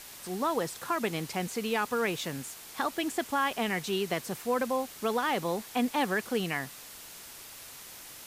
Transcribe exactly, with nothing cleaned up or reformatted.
lowest carbon intensity operations, helping supply energy that's affordable, reliable, and ever cleaner.